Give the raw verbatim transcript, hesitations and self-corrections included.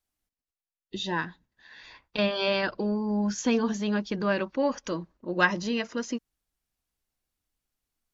Já. É, o senhorzinho aqui do aeroporto, o guardinha, falou assim: